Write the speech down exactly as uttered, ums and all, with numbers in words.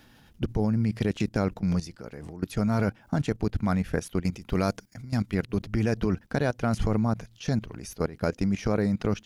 După un mic recital cu muzică revoluționară, a început manifestul intitulat Mi-am pierdut biletul, care a transformat centrul istoric al Timișoarei într-o